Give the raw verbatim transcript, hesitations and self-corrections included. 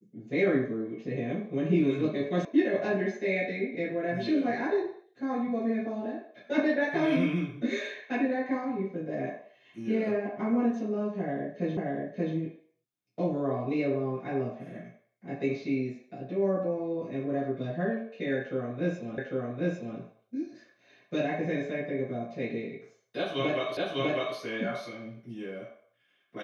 very rude to him when he was Mhm. looking for, you know, understanding and whatever. She was like, Yeah. "I didn't call you over here for all that. I did not call you. Mhm. I did not call you for that." Yeah. Yeah, I wanted to love her because you overall, Nia Long, I love her. Mhm. I think she's adorable and whatever, but her character on this one, but I can say the same thing about Taye Diggs. That's what I'm But about to say, I seen, yeah.